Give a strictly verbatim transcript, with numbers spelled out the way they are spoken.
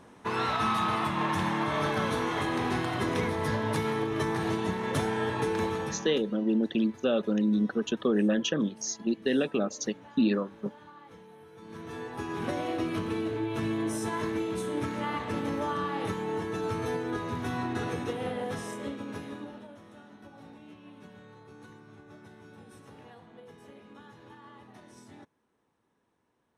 Il sistema viene utilizzato negli incrociatori lanciamissili della classe Kirov.